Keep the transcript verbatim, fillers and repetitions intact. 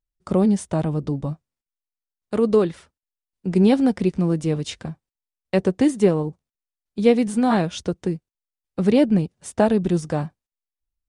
кроне старого дуба. «Рудольф!» – гневно крикнула девочка. «Это ты сделал? Я ведь знаю, что ты вредный старый брюзга».